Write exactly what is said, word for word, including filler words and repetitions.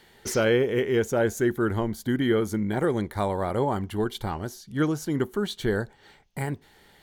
A S I Safer at Home Studios in Nederland, Colorado. I'm George Thomas. You're listening to First Chair, and